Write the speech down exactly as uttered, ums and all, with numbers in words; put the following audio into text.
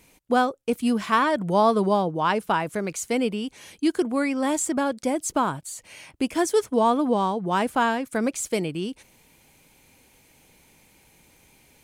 Well, if you had wall-to-wall Wi-Fi from Xfinity, you could worry less about dead spots. Because with wall-to-wall Wi-Fi from Xfinity,